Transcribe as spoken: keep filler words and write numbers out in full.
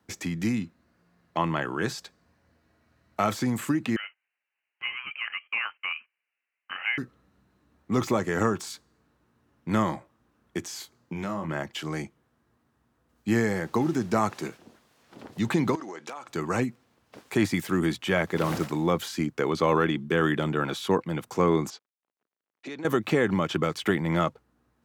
S T D on my wrist? I've seen freaky. Looks like it hurts. No, it's numb, actually. Yeah, go to the doctor. You can go to a doctor, right? Casey threw his jacket onto the love seat that was already buried under an assortment of clothes. He had never cared much about straightening up.